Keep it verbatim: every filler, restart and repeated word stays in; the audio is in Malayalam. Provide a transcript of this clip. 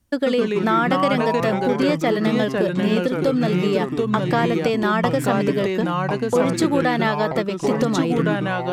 നാടകരംഗത്ത് പുതിയ ചലനങ്ങൾക്ക് നേതൃത്വം നൽകിയ അക്കാലത്തെ നാടക സമിതികൾക്ക് ഒഴിച്ചുകൂടാനാകാത്ത വ്യക്തിത്വമായിരുന്നു.